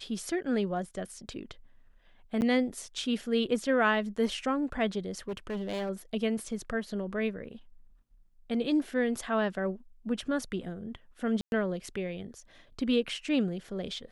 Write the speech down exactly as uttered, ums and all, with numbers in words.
he certainly was destitute. And thence, chiefly, is derived the strong prejudice which prevails against his personal bravery. An inference, however, which must be owned, from general experience, to be extremely fallacious.